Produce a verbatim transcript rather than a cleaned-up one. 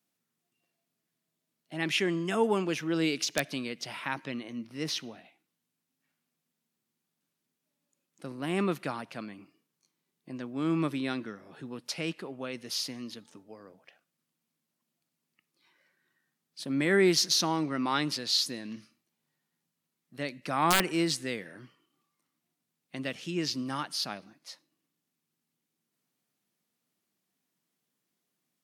And I'm sure no one was really expecting it to happen in this way. The Lamb of God coming in the womb of a young girl who will take away the sins of the world. So Mary's song reminds us then that God is there and that he is not silent.